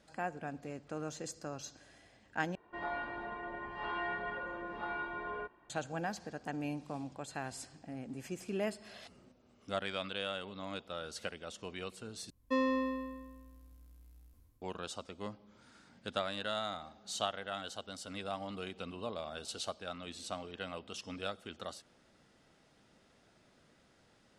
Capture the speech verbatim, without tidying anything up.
Durante todos estos años, cosas buenas, pero también con cosas eh, difíciles. Garrido Andrea, egun on eta eskerrik asko bihotzez. Hor esateko. Eta gainera, sarreran esaten zenidan ondo egiten dudala, ez esatean noiz izango diren hauteskundeak filtrazio.